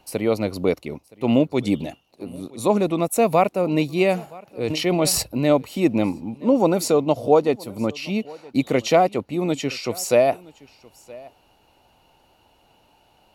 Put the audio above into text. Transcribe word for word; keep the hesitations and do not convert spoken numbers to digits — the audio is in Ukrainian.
серйозних збитків. Тому подібне. З огляду на це, варта не є чимось необхідним. Ну, вони все одно ходять вночі і кричать опівночі, що все